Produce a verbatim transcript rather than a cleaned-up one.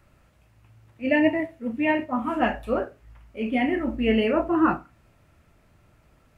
ඊළඟට රුපියල් පහ ගත්තොත් ඒ කියන්නේ රුපියල් ඒව පහක්.